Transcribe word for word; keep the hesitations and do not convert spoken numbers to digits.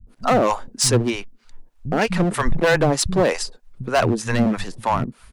"Oh," said he, "I come from Paradise Place," for that was the name of his farm.